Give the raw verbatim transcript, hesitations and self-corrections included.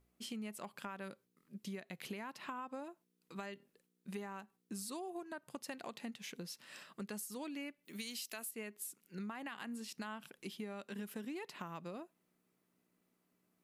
ich ihn jetzt auch gerade dir erklärt habe, weil wer so hundert Prozent authentisch ist und das so lebt, wie ich das jetzt meiner Ansicht nach hier referiert habe,